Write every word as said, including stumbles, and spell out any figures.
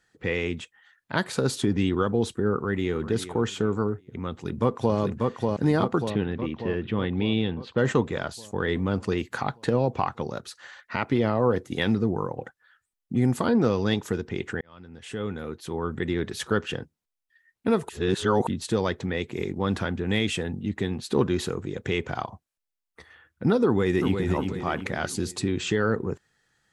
page, access to the Rebel Spirit Radio, Radio Discourse server, a monthly book club, book club, and the opportunity club, to join me and special guests for a monthly cocktail apocalypse happy hour at the end of the world. You can find the link for the Patreon in the show notes or video description. And of course, if you'd still like to make a one-time donation, you can still do so via PayPal. Another way that you can help the podcast is to share it with